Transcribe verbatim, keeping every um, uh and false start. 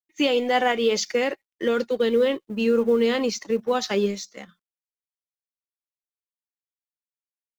Polizia indarrari esker lortu genuen bihurgunean istripua saihestea.